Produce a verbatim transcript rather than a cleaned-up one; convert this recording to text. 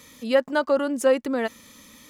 यत्न करून जैत मेळय